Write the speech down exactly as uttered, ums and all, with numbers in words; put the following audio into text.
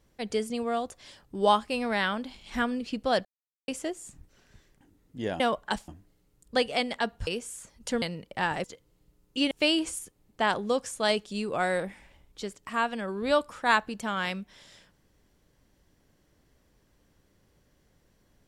at Disney World, walking around, how many people had faces? Yeah. You know, a, like, and a place to, and, uh, you know, face that looks like you are just having a real crappy time.